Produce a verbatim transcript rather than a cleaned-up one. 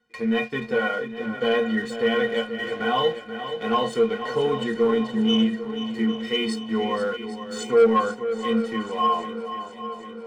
connected to embed your static F B M L, and also the code you're going to need to paste your store into um,